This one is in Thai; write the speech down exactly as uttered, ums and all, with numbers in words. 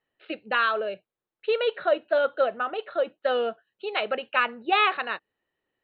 สิบดาวเลยพี่ไม่เคยเจอเกิดมาไม่เคยเจอที่ไหนบริการแย่ขนาด